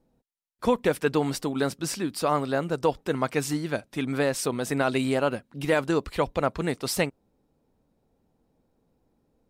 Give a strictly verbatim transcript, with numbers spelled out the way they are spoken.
Kort efter domstolens beslut så anlände dottern Makazive till Mveso med sina allierade, grävde upp kropparna på nytt och sänkte